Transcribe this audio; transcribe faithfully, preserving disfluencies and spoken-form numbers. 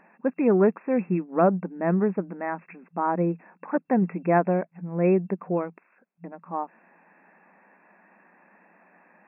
With the elixir he rubbed the members of the master's body, put them together, and laid the corpse in a coffin.